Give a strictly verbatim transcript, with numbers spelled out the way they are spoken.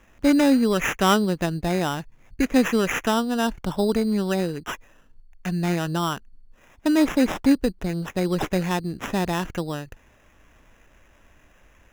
They know you are stronger than they are, because you are strong enough to hold in your rage, and they are not. And they say stupid things they wish they hadn't said afterward.